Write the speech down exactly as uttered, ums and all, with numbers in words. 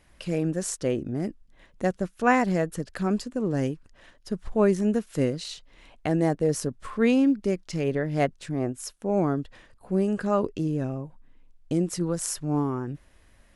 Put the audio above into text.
came the statement that the Flatheads had come to the lake to poison the fish and that their supreme dictator had transformed Queen Coo Ee oh into a swan.